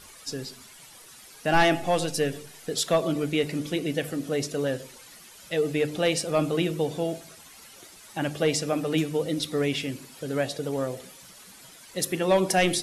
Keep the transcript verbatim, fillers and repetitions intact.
then I am positive that Scotland would be a completely different place to live. It would be a place of unbelievable hope and a place of unbelievable inspiration for the rest of the world. It's been a long time